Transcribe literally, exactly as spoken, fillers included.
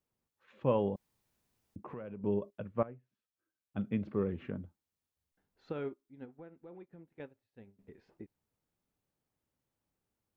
full incredible advice and inspiration. So, you know, when, when we come together to sing, it's, it's